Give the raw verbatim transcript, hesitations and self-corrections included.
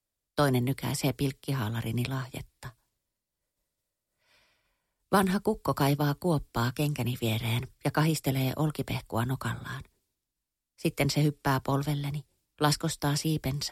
Toinen nykäisee pilkkihaalarini lahjetta. Vanha kukko kaivaa kuoppaa kenkäni viereen ja kahistelee olkipehkua nokallaan. Sitten se hyppää polvelleni, laskostaa siipensä